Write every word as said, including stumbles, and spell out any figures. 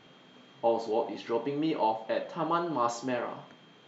Oswald IS dropping Me off At Taman Mas Merah